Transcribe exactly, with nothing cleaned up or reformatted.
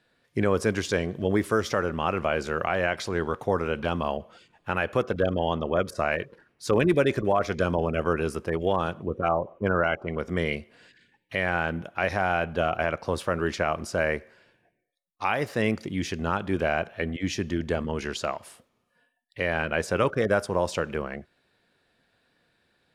You know, it's interesting. When we first started ModAdvisor, I actually recorded a demo and I put the demo on the website so anybody could watch a demo whenever it is that they want without interacting with me. And I had uh, I had a close friend reach out and say, I think that you should not do that and you should do demos yourself. And I said, okay, that's what I'll start doing.